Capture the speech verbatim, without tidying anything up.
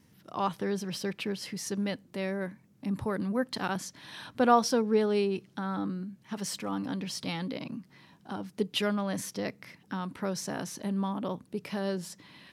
authors, researchers who submit their important work to us, but also really um, have a strong understanding of the journalistic um, process and model, because